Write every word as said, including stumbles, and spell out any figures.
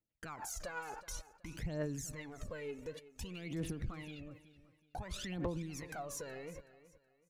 got stopped because they were playing, the teenagers were playing questionable music, I'll say.